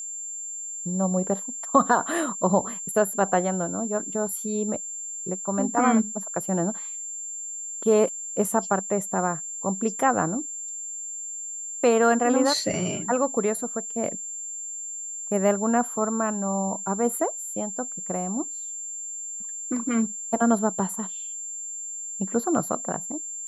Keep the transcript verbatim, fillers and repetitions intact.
no muy perfecto. Ojo, estás batallando, ¿no? Yo, yo sí me, le comentaba en Ujú. otras ocasiones, ¿no? Que esa parte estaba complicada, ¿no? Pero en No realidad sé. algo curioso fue que, que de alguna forma no, a veces siento que creemos Ujú. que no nos va a pasar, incluso nosotras, ¿eh?